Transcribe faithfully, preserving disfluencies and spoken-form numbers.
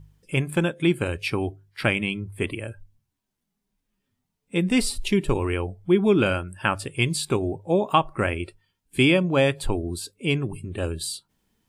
Infinitely Virtual Training Video. In this tutorial, we will learn how to install or upgrade VMware tools in Windows.